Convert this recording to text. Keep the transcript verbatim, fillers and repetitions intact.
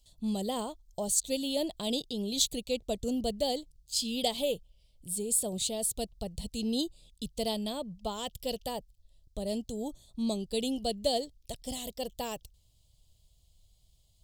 मला ऑस्ट्रेलियन आणि इंग्लिश क्रिकेटपटूंबद्दल चीड आहे, जे संशयास्पद पद्धतींनी इतरांना बाद करतात, परंतु मंकडिंगबद्दल तक्रार करतात.